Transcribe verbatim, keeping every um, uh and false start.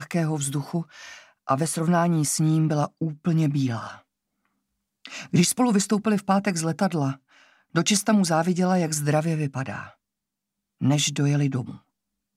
vlhkého vzduchu a ve srovnání s ním byla úplně bílá. Když spolu vystoupili v pátek z letadla, dočista mu záviděla, jak zdravě vypadá. Než dojeli domů.